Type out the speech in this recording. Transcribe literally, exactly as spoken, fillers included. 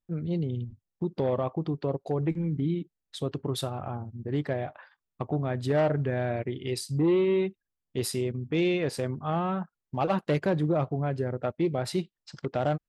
Hmm, ini tutor, aku tutor coding di suatu perusahaan. Jadi kayak aku ngajar dari S D, S M P, S M A, malah T K juga aku ngajar, tapi masih seputaran